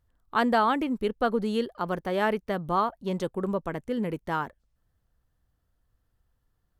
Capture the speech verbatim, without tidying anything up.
அந்த ஆண்டின் பிற்பகுதியில் அவர் தயாரித்த பா என்ற குடும்ப படத்தில் நடித்தார்.